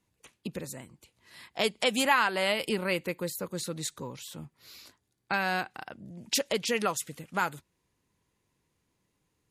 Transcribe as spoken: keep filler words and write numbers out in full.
i presenti. È, è virale in rete questo, questo discorso. Uh, c'è, c'è l'ospite, vado.